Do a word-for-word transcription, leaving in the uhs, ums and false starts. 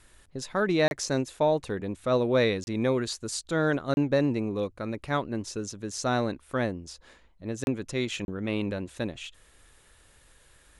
His hearty accents faltered and fell away as he noticed the stern, unbending look on the countenances of his silent friends, and his invitation remained unfinished.